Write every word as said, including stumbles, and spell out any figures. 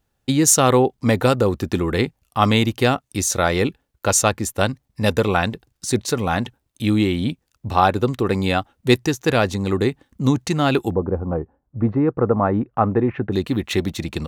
ISRO മെഗാദൗത്യത്തിലൂടെ America, Israel, Kazakhstan, Netherland, Switzerland, UAE, ഭാരതം തുടങ്ങിയ വ്യത്യസ്ത രാജ്യങ്ങളുടെ നൂറ്റിനാല് ഉപഗ്രഹങ്ങൾ വിജയപ്രദമായി അന്തരീക്ഷത്തിലേക്ക് വിക്ഷേപിച്ചിരിക്കുന്നു.